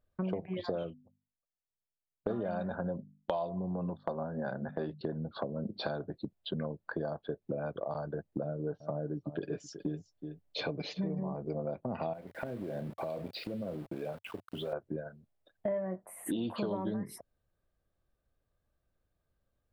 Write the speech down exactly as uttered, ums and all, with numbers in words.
Çok bir yer. güzeldi. Ve yani Aynen. hani Balmumu'nu falan yani heykelini falan içerideki bütün o kıyafetler, aletler vesaire gibi eski Hı çalıştığı hı. malzemeler falan harikaydı yani. Paha biçilemezdi yani. Çok güzeldi yani. Evet, İyi ki o kullandığı gün